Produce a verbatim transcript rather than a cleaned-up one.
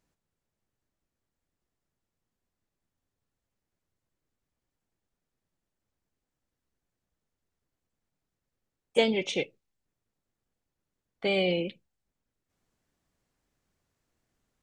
煎着吃。对，